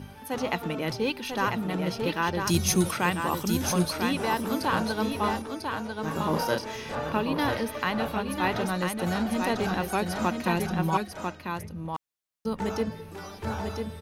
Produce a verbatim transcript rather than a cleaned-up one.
Z D F-Mediathek starten nämlich gerade die True Crime Wochen und die werden unter anderem von unter anderem gehostet. Paulina ist eine von zwei Journalistinnen hinter dem Erfolgspodcast Erfolgspodcast mit dem mit dem